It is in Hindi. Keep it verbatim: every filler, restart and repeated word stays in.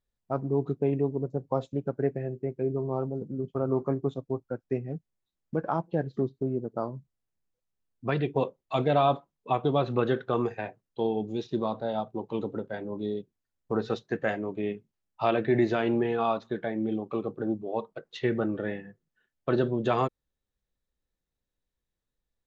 अब लोग, कई लोग मतलब कॉस्टली कपड़े पहनते हैं, कई लोग नॉर्मल थोड़ा लोकल को सपोर्ट करते हैं। बट आप क्या सोचते हो, ये बताओ। भाई देखो, अगर आप आपके पास बजट कम है तो ऑब्वियस सी बात है आप लोकल कपड़े पहनोगे, थोड़े सस्ते पहनोगे। हालांकि डिजाइन में आज के टाइम में लोकल कपड़े भी बहुत अच्छे बन रहे हैं, पर जब जहाँ